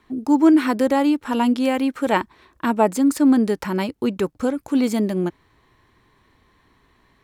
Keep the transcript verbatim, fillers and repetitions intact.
गुबुन हादोरारि फालांगियारिफोरा आबादजों सोमोन्दो थानाय उद्य'गफोर खुलिजेनदोंमोन।